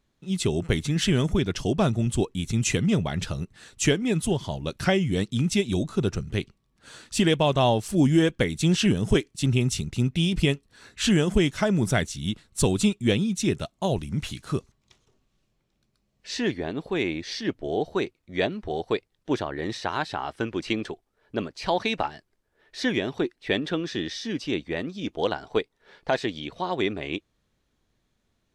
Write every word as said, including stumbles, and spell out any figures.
一九北京世园会的筹办工作已经全面完成，全面做好了开园迎接游客的准备。系列报道赴约北京世园会，今天请听第一篇：世园会开幕在即，走进园艺界的奥林匹克。世园会、世博会、园博会，不少人傻傻分不清楚。那么敲黑板，世园会全称是世界园艺博览会，它是以花为媒。